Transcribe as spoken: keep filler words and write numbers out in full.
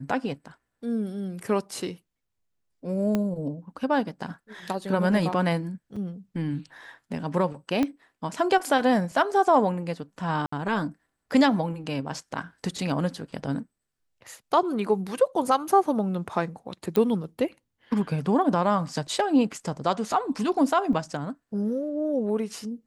딱이겠다. 응, 응, 그렇지. 오, 해봐야겠다. 음, 나중에 한번 그러면은 해봐. 이번엔, 응. 음, 내가 물어볼게. 어, 삼겹살은 쌈 싸서 먹는 게 좋다랑 그냥 먹는 게 맛있다. 둘 중에 어느 쪽이야, 너는? 나는 이거 무조건 쌈 싸서 먹는 파인 것 같아. 너는 어때? 그러게, 너랑 나랑 진짜 취향이 비슷하다. 나도 쌈, 무조건 쌈이 맛있지 않아? 오, 우리 진짜